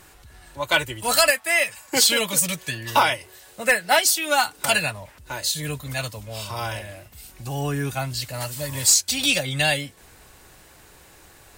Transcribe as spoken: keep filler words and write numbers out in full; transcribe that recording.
別れてみた。別れて収録するっていう。はい。ので、来週は彼らの収録になると思うので、はいはい、どういう感じかな。ね、式儀がいない